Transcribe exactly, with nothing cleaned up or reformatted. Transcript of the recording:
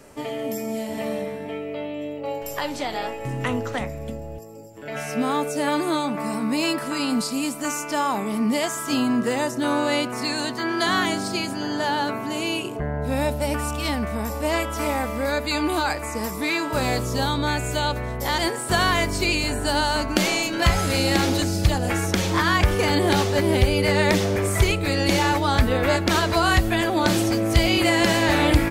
I'm Jenna. I'm Claire. Small town homecoming queen, she's the star in this scene. There's no way to deny she's lovely. Perfect skin, perfect hair, perfumed hearts everywhere. Tell myself that inside she's ugly. Maybe I'm just jealous, I can't help but hate her. Secretly I wonder if my boyfriend wants to date her.